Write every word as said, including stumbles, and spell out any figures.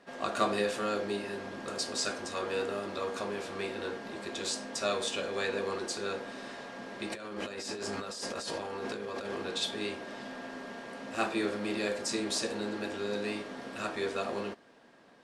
I come here for a meeting, that's my second time here now, and I'll come here for a meeting and you could just tell straight away they wanted to be going places, and that's, that's what I want to do. I don't want to just be happy with a mediocre team sitting in the middle of the league. Happy with that. I want to